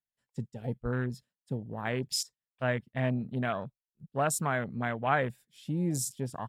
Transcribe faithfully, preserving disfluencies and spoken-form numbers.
to diapers to wipes. Like, and you know, bless my my wife, she's just a